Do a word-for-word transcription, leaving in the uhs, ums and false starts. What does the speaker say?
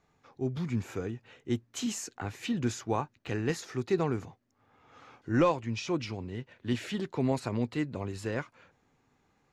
au bout d'une feuille et tisse un fil de soie qu'elle laisse flotter dans le vent. Lors d'une chaude journée, les fils commencent à monter dans les airs